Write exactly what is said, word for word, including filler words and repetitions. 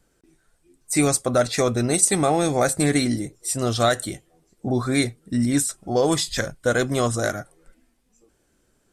Ці господарчі одиниці мали власні ріллі, сіножаті, луги, ліс, ловища та рибні озера.